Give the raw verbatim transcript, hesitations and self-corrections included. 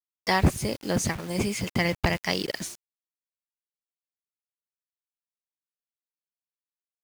darse los arneses y saltar el paracaídas.